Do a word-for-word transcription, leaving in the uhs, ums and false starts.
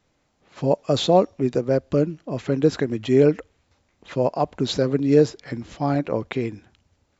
For assault with a weapon offenders can be jailed for up to seven years and fined or caned